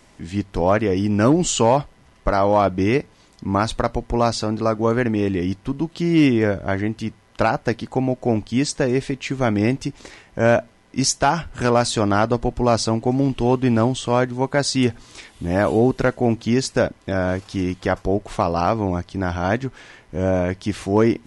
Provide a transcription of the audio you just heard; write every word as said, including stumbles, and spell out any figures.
vitória, e não só para a O A B, mas para a população de Lagoa Vermelha. E tudo que a gente trata aqui como conquista, efetivamente, uh, está relacionado à população como um todo e não só à advocacia, né? Outra conquista uh, que, que há pouco falavam aqui na rádio, uh, que foi